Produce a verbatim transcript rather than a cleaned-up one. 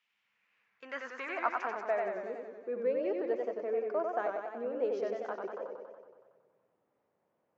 In the spirit of transparency, we bring you to the satirical site New Nations article.